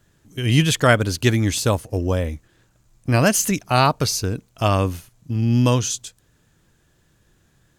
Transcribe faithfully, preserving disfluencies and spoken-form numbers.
You describe it as giving yourself away. Now, that's the opposite of most